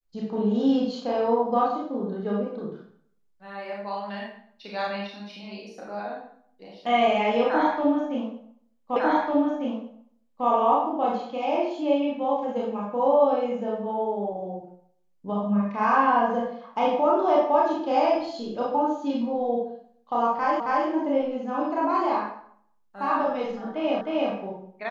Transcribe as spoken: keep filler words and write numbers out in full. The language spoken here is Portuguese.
de política, eu gosto de tudo, de ouvir tudo. Aí é bom, né? Antigamente não tinha isso, agora a gente tem. É, aí eu Tá, costumo assim, tá. costumo assim, coloco o podcast e aí vou fazer alguma coisa, vou, vou arrumar casa. Aí quando é podcast, eu consigo colocar ele na televisão e trabalhar, sabe, Ah, ao mesmo tempo.